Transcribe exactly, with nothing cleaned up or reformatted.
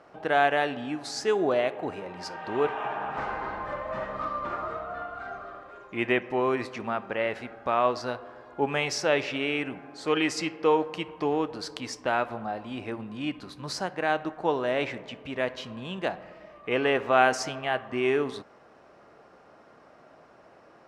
encontrar ali o seu eco realizador. E depois de uma breve pausa, o mensageiro solicitou que todos que estavam ali reunidos no Sagrado Colégio de Piratininga elevassem a Deus